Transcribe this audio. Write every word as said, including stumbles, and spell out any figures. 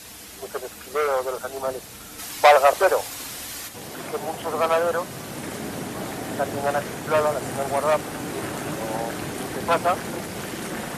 muchos esquileos de los animales. Valgartero, que muchos ganaderos la tengan acumulada, la tengan guardada, no, no se pasa.